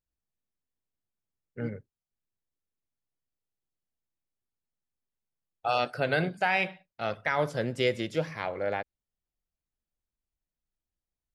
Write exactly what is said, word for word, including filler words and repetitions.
嗯，呃，可能在呃高层阶级就好了啦。